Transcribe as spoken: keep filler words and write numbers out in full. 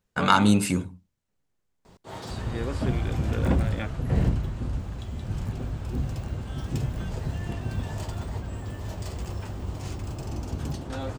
مع مين فيهم؟ هي بس ال... ال... أنا يعني